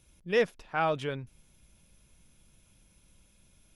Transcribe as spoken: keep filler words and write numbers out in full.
Lift, Haljan.